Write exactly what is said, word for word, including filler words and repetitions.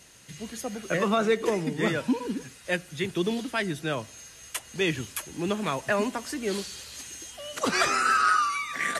Porque sabor... É, é pra fazer como? E aí, ó. É, gente, todo mundo faz isso, né, ó. Beijo, normal. Ela não tá conseguindo.